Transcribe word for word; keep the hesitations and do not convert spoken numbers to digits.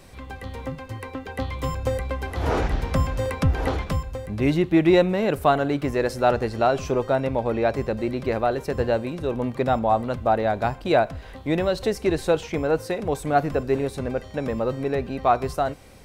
D G P D M में इरफान अली की ज़ेर सदारत इजलास शुरका ने माहौलियाती तब्दीली के हवाले से तजावीज़ और मुमकिना मुआवनत बारे आगाह किया। यूनिवर्सिटीज़ की रिसर्च की मदद से मौसमियाती तब्दीलियों से निपटने में मदद मिलेगी। पाकिस्तान